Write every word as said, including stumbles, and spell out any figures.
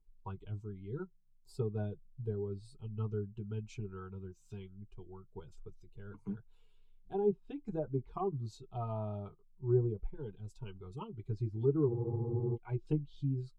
like every year, so that there was another dimension or another thing to work with with the character. And I think that becomes uh, really apparent as time goes on, because he's literally, I think he's